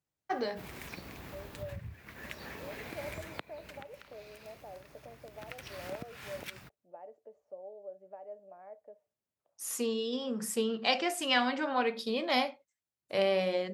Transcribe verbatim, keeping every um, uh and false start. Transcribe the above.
Nada. Pois é. Nesse tempo a gente conhece várias coisas, né, cara? Você conheceu várias lojas, várias pessoas e várias marcas. Sim, sim. É que assim, aonde eu moro aqui, né? É,